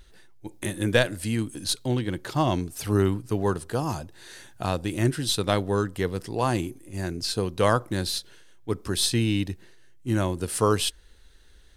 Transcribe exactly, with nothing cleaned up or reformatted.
And, and that view is only going to come through the Word of God. Uh, the entrance of thy word giveth light. And so darkness would precede, you know, the first